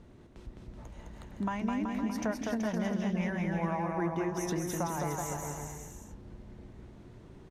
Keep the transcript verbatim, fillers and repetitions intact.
Mining, construction, and engineering were all reduced in size.